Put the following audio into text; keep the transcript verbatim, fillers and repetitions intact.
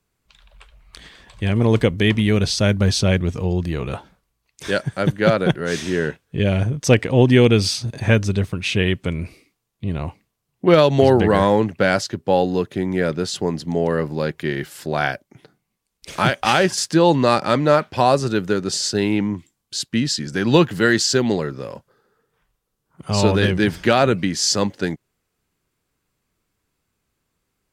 Yeah, I'm going to look up Baby Yoda side by side with old Yoda. Yeah, I've got it right here. Yeah, it's like old Yoda's head's a different shape and, you know. Well, more round, basketball looking. Yeah, this one's more of like a flat. I I still not, I'm not positive they're the same species. They look very similar though. Oh, so they, they've, they've got to be something.